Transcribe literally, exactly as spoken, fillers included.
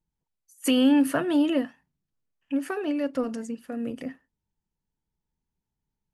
Sim, família. Em família, todas em família.